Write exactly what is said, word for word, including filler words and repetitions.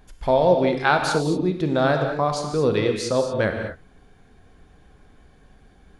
Paul, we absolutely deny the possibility of self-merit.